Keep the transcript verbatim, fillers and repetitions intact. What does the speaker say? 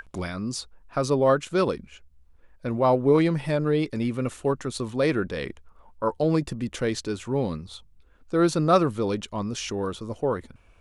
Glens has a large village, and while William Henry and even a fortress of later date are only to be traced as ruins, there is another village on the shores of the Horicon.